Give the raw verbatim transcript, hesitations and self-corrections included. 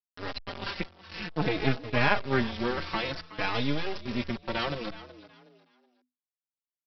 Like, is that where your highest value is that you can put out in the